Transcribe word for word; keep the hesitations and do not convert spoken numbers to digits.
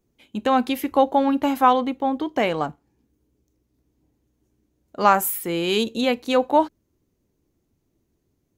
Então, aqui ficou com um intervalo de ponto tela. Lacei e aqui eu cortei.